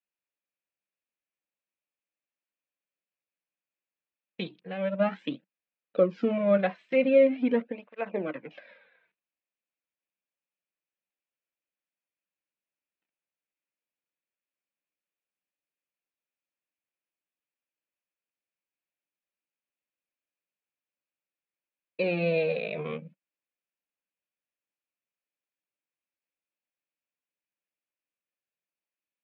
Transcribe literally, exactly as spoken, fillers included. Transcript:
Sí, la verdad sí. Consumo las series y las películas de Marvel. Eh,